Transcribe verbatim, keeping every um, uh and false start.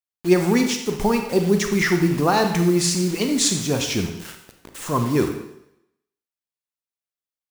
We have reached the point at which we shall be glad to receive any suggestion from you.